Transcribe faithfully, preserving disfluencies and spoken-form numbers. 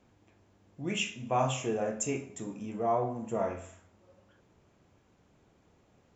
which bus should I take to Irau Drive